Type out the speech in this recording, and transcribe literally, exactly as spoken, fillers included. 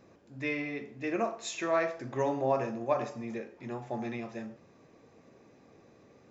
they they do not strive to grow more than what is needed, you know, for many of them.